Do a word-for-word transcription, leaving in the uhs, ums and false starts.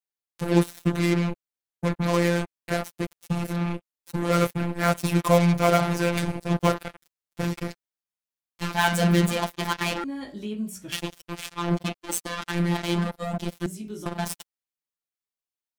auszugeben und neue Perspektiven zu öffnen. Herzlich willkommen bei der Sendung zum Podcast. Dann sammeln Sie auf Ihre eigene Lebensgeschichte, Kenntnisse, eine Erinnerung, die für Sie besonders